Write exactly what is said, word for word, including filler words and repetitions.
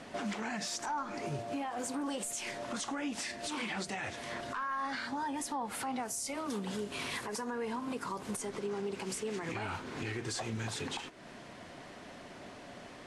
Impressed. Oh, yeah, it was released. That's great. That's yeah. great. How's Dad? Uh, well, I guess we'll find out soon. He, I was on my way home and he called and said that he wanted me to come see him right yeah. away. Yeah, I get the same message.